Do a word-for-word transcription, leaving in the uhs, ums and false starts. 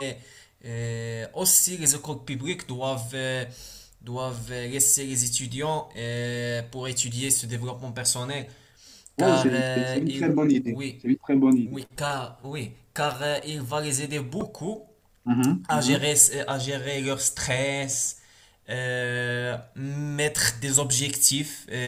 euh, aussi les écoles publiques doivent, euh, doivent laisser les étudiants euh, pour étudier ce développement personnel. Oh, Car, c'est une, c'est- c'est euh, une très il, bonne idée. oui, C'est une très bonne idée. oui, car, oui, car euh, il va les aider beaucoup Mhm, à mhm. gérer, à gérer leur stress, euh, mettre des objectifs, euh,